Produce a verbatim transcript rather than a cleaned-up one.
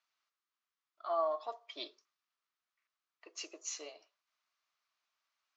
어 커피. 그치, 그치.